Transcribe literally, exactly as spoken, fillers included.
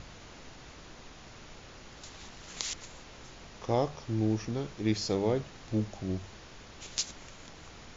как нужно рисовать букву